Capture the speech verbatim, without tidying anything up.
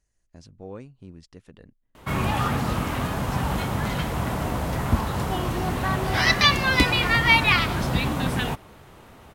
As a boy, he was diffident.